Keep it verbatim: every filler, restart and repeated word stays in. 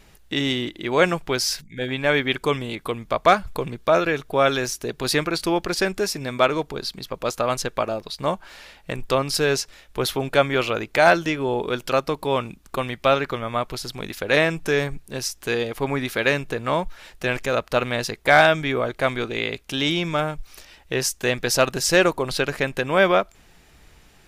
Y, y bueno, pues me vine a vivir con mi, con mi papá, con mi padre, el cual este, pues siempre estuvo presente, sin embargo, pues mis papás estaban separados, ¿no? Entonces, pues fue un cambio radical, digo, el trato con, con mi padre y con mi mamá, pues es muy diferente, este, fue muy diferente, ¿no? Tener que adaptarme a ese cambio, al cambio de clima, este, empezar de cero, conocer gente nueva.